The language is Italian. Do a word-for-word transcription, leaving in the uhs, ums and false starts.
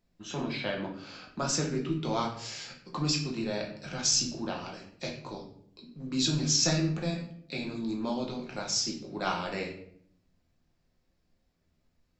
non sono scemo, ma serve tutto a, come si può dire, rassicurare. Ecco, bisogna sempre e in ogni modo rassicurare.